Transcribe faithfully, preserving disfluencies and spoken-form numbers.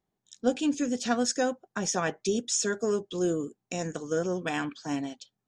Looking through the telescope, I saw a deep circle of blue and the little round planet.